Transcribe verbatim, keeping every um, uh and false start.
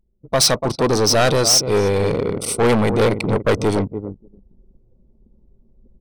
passar por todas as áreas. É, foi uma ideia que meu pai teve